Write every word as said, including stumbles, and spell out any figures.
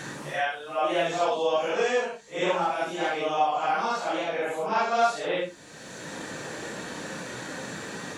Eh, lo habían echado todo a perder, era una plantilla que no daba para más, había que reformarla, se ve.